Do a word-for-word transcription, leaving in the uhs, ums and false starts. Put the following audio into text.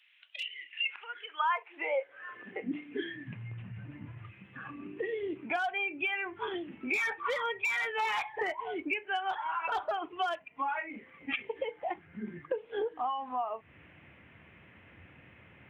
She fucking likes it. Go dude, get him. Get him, Phil, get his ass. Get the oh, fuck. Fight. Oh my.